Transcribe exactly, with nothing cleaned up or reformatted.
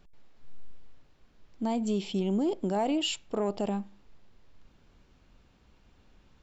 найди фильмы гарри шпротера